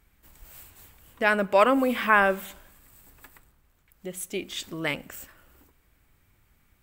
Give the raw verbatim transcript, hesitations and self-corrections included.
Down the bottom we have the stitch length.